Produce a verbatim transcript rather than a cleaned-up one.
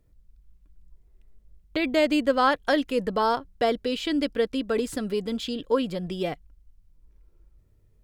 ढिड्डै दी दवार हल्के दबाऽ, पैल्पेशन दे प्रति बड़ी संवेदनशील होई जंदी ऐ।